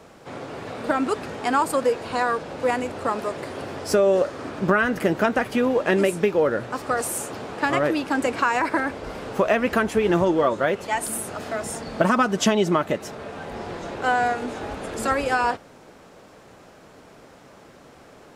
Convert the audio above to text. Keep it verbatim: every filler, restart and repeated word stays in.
Chromebook, and also the Hair branded Chromebook. So brand can contact you and yes. make big order? Of course. Contact right. me, contact Hair. For every country in the whole world, right? Yes, of course. But how about the Chinese market? Um, sorry, uh...